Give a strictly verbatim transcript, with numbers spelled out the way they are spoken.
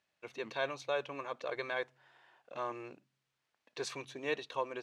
auf die Abteilungsleitung und habe da gemerkt, ähm, das funktioniert, ich traue mir das